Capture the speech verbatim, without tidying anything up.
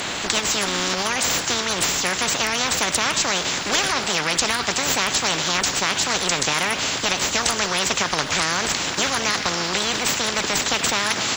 gives you more steaming surface area. So it's actually, we love the original, but this is actually enhanced. It's actually even better, yet it still only weighs a couple of pounds. You will not believe the steam that this kicks out.